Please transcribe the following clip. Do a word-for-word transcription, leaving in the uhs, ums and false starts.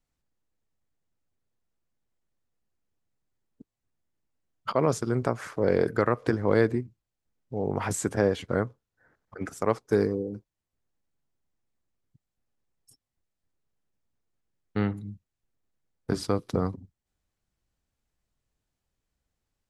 خلاص اللي انت في جربت الهواية دي وما حسيتهاش، فاهم؟ انت صرفت. مم. بالظبط اه.